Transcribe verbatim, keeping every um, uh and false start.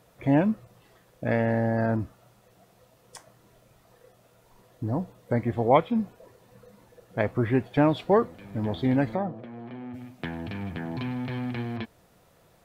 can. And you know, thank you for watching. I appreciate the channel support, and we'll see you next time.